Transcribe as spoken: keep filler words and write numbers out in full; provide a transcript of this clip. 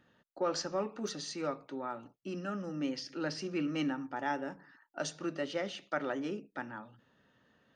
Qualsevol possessió actual, i no només la civilment emparada, es protegeix per la llei penal.